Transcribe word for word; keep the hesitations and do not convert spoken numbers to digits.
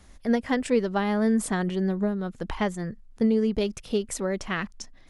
In the country, the violins sounded in the room of the peasant. The newly baked cakes were attacked.